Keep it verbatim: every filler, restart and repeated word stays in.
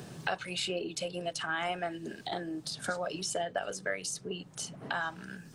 appreciate you taking the time and, and for what you said. That was very sweet. Um,